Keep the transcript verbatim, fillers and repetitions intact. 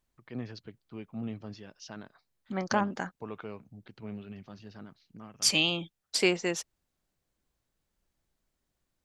Creo que en ese aspecto tuve como una infancia sana. Me Bueno, encanta. por lo que veo, como que tuvimos una infancia sana, la verdad. Sí, sí, sí, sí.